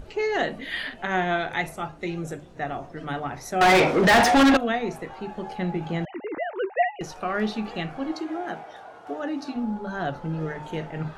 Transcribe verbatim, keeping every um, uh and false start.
kid. Uh, I saw themes of that all through my life. So I, that's one of the ways that people can begin as far as you can. What did you love? What did you love when you were a kid, and